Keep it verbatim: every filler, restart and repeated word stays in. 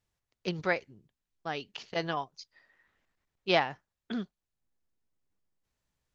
in Britain. Like they're not. Yeah.